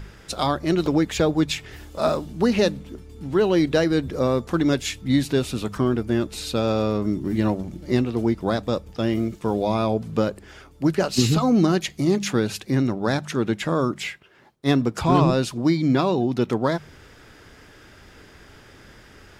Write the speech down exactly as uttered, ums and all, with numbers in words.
Our end of the week show, which uh, we had really, David, uh, pretty much used this as a current events, um, you know, end of the week wrap up thing for a while, but we've got mm-hmm. so much interest in the rapture of the church, and because mm-hmm. we know that the rapture